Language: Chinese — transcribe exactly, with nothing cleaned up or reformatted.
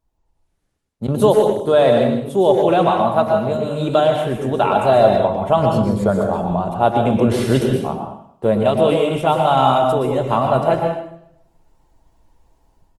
你们做对你们做互联网，它肯定一般是主打在网上进行宣传嘛，它毕竟不是实体嘛。对，你要做运营商啊，做银行的，它